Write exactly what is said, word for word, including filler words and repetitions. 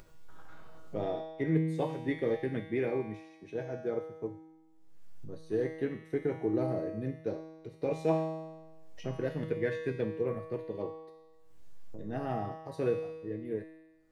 فكلمة صاحب دي كانت كلمة كبيرة أوي، مش مش أي حد يعرف ياخدها. بس هي الكلمة الفكرة كلها إن أنت تختار صح، عشان في الآخر ما ترجعش تندم وتقول أنا اخترت غلط. لأنها حصلت يعني